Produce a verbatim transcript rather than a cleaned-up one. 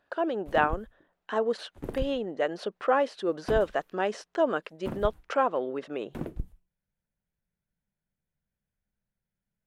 Coming down, I was pained and surprised to observe that my stomach did not travel with me.